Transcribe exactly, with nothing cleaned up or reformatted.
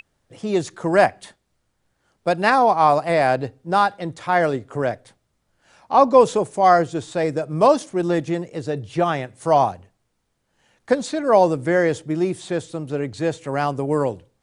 he is correct. But now I'll add, not entirely correct. I'll go so far as to say that most religion is a giant fraud. Consider all the various belief systems that exist around the world.